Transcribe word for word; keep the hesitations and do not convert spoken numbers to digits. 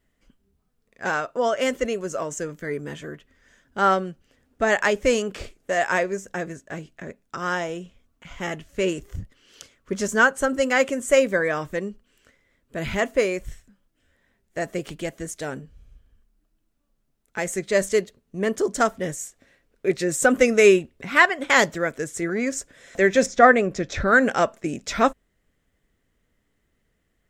Uh, well, Anthony was also very measured. Um, but I think that I was, I was, I, I, I had faith, which is not something I can say very often, but I had faith that they could get this done. I suggested mental toughness, which is something they haven't had throughout this series. They're just starting to turn up the tough.